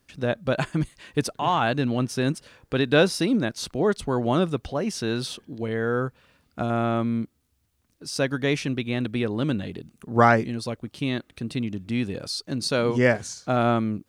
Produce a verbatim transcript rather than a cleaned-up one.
that, but I mean, it's odd in one sense, but it does seem that sports were one of the places where um, segregation began to be eliminated. Right. You know, it's like we can't continue to do this. And so yes. um,